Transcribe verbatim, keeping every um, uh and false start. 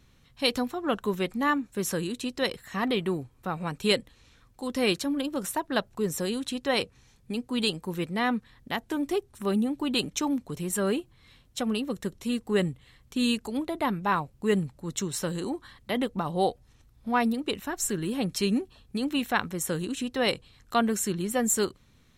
Hệ thống pháp luật của Việt Nam về sở hữu trí tuệ khá đầy đủ và hoàn thiện. Cụ thể, trong lĩnh vực xác lập quyền sở hữu trí tuệ, những quy định của Việt Nam đã tương thích với những quy định chung của thế giới. Trong lĩnh vực thực thi quyền thì cũng đã đảm bảo quyền của chủ sở hữu đã được bảo hộ. Ngoài những biện pháp xử lý hành chính, những vi phạm về sở hữu trí tuệ còn được xử lý dân sự.